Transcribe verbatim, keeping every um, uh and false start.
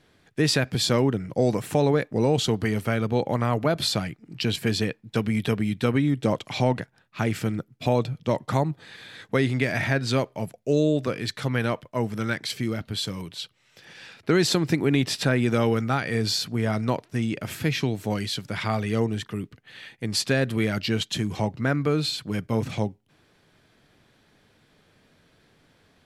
This episode and all that follow it will also be available on our website. Just visit w w w dot hog dash pod dot com, where you can get a heads up of all that is coming up over the next few episodes. There is something we need to tell you though, and that is we are not the official voice of the Harley Owners Group. Instead, we are just two Hog members. We're both Hog